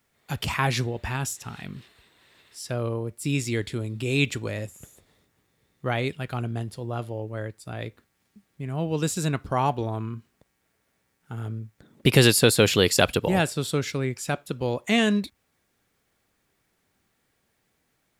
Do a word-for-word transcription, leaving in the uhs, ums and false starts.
a casual pastime. So it's easier to engage with, right? Like on a mental level where it's like, you know, well, this isn't a problem. Um, because it's so socially acceptable. Yeah, it's so socially acceptable. And